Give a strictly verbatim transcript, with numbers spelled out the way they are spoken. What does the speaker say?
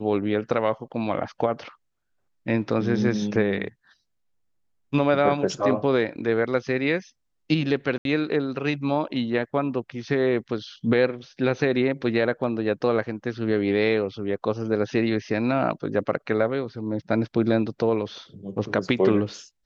volví al trabajo como a las cuatro. Entonces, Mm, este, no me daba súper mucho pesado. tiempo de, de ver las series y le perdí el, el ritmo y ya cuando quise pues ver la serie, pues ya era cuando ya toda la gente subía videos, subía cosas de la serie y yo decía, no, pues ya para qué la veo, se me están spoileando todos los, los Muchos capítulos. spoilers.